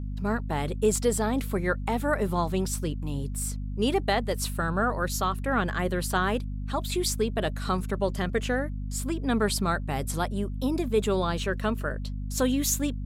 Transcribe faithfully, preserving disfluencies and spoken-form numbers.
Smart Bed is designed for your ever-evolving sleep needs. Need a bed that's firmer or softer on either side? Helps you sleep at a comfortable temperature? Sleep Number Smart Beds let you individualize your comfort, so you sleep